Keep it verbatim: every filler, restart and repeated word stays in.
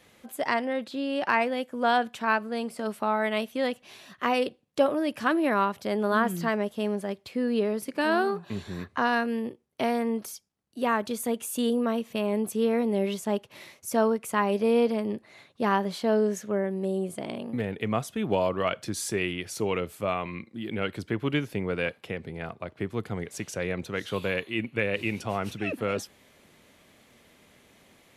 It's the energy. I, like, love traveling so far, and I feel like I don't really come here often. The last Mm. time I came was, like, two years ago. Oh. Mhm. Um, and yeah, just, like, seeing my fans here, and they're just, like, so excited, and yeah, the shows were amazing. Man, it must be wild, right, to see sort of, um, you know, because people do the thing where they're camping out. Like, people are coming at six a.m. to make sure they're in, they're in time to be first.